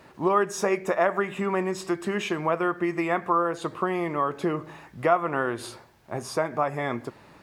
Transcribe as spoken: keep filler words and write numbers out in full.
Lord's sake to every human institution, whether it be the emperor supreme or to governors as sent by him, to